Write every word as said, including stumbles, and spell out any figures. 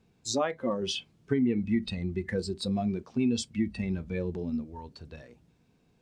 Zycar's premium butane because it's among the cleanest butane available in the world today.